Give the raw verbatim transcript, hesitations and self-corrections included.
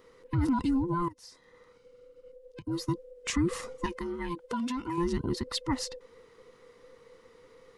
It was not your words. It was the truth that conveyed pungently as it was expressed.